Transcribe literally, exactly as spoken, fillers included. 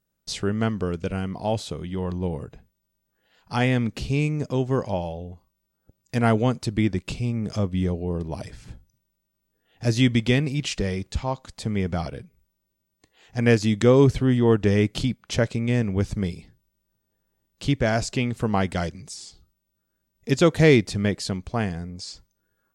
remember that I am also your Lord. I am king over all, and I want to be the king of your life. As you begin each day, talk to me about it. And as you go through your day, keep checking in with me. Keep asking for my guidance. It's okay to make some plans,